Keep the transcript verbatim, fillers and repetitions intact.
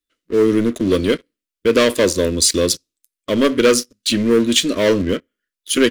o ürünü kullanıyor ve daha fazla alması lazım. Ama biraz cimri olduğu için almıyor. Sürekli